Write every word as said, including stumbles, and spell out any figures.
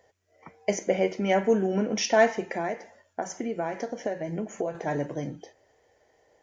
Es behält mehr Volumen und Steifigkeit, was für die weitere Verwendung Vorteile bringt.